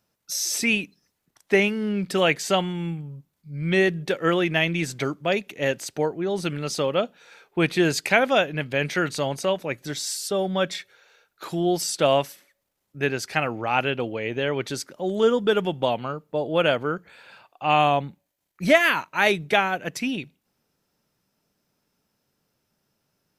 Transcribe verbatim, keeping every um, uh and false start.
seat thing to like some mid to early nineties dirt bike at Sport Wheels in Minnesota, which is kind of a, an adventure its own self. Like there's so much cool stuff that is kind of rotted away there, which is a little bit of a bummer, but whatever. Um, yeah, I got a team.